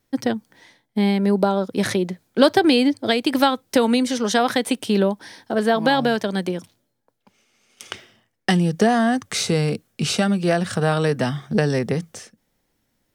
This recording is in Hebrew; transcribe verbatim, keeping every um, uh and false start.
יותר. מעובר יחיד. לא תמיד, ראיתי כבר תאומים של שלושה וחצי קילו, אבל זה הרבה הרבה יותר נדיר. אני יודעת, כשאישה מגיעה לחדר לידה, ללדת,